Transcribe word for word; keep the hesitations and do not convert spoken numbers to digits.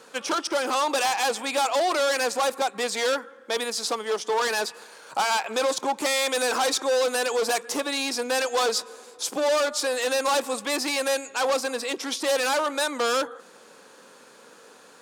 The church going home, but as we got older and as life got busier, maybe this is some of your story, and as uh, middle school came, and then high school, and then it was activities, and then it was sports, and, and then life was busy, and then I wasn't as interested. And I remember